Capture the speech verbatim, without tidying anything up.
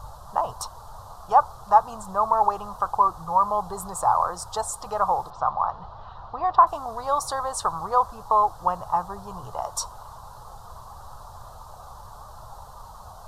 night. Yep, that means no more waiting for, quote, normal business hours just to get a hold of someone. We are talking real service from real people whenever you need it.